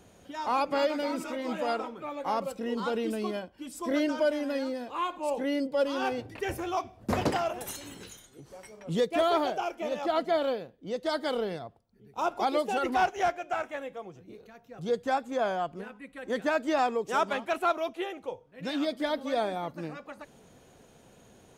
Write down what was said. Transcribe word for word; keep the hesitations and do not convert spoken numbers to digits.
आप है ही नहीं स्क्रीन पर, आप स्क्रीन पर ही नहीं है, स्क्रीन पर ही नहीं है, स्क्रीन पर ही नहीं। जैसे लोग गद्दार हैं। ये क्या है, ये क्या कह रहे हैं, ये क्या कर रहे हैं आप? आपको किसने अधिकार दिया गद्दार कहने का? मुझे ये क्या किया, ये क्या किया है आपने? ये क्या किया आलोक शर्मा? एंकर साहब रोकिए इनको। नहीं, ये क्या किया है आपने?